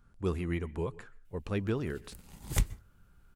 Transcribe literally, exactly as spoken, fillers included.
Will he read a book or play billiards?